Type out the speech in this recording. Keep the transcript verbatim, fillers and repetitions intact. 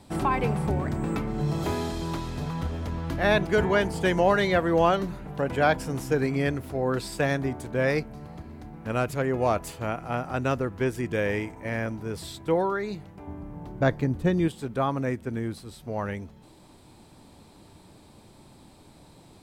fighting for it. And good Wednesday morning, everyone. Fred Jackson sitting in for Sandy today. And I tell you what, uh, another busy day. And this story that continues to dominate the news this morning